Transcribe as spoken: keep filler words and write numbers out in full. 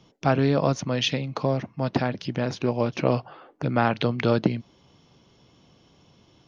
برای آزمایش این کار ما ترکیبی از لغات را به مردم دادیم.